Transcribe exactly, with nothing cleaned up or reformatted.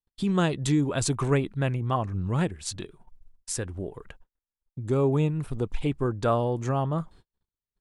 "He might do as a great many modern writers do," said Ward. "Go in for the paper doll drama?"